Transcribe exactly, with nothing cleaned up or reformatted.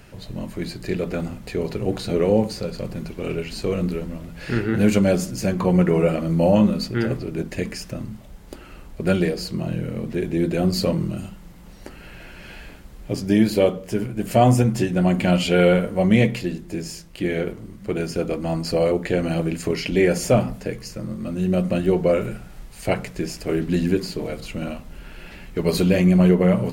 Så man får ju se till att den teatern också hör av sig så att inte bara regissören drömmer om det. Mm. Men hur som helst, sen kommer då det här med manuset, mm. alltså det är texten. Och den läser man ju, och det, det är ju den som... Alltså det är ju så att det fanns en tid när man kanske var mer kritisk på det sättet att man sa okej, okay, men jag vill först läsa texten. Men i och med att man jobbar faktiskt har det blivit så, eftersom jag jobbar så länge, man jobbar